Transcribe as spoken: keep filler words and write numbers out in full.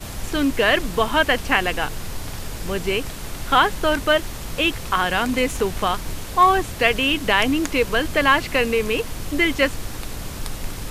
سن کر بہت اچھا لگا۔ مجھے خاص طور پر ایک آرام دہ صوفہ اور اسٹڈی ڈائننگ ٹیبل تلاش کرنے میں دلچسپی